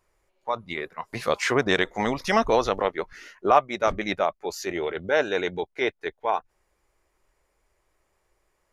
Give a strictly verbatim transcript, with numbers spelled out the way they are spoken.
qua dietro. Vi faccio vedere come ultima cosa proprio l'abitabilità posteriore. Belle le bocchette qua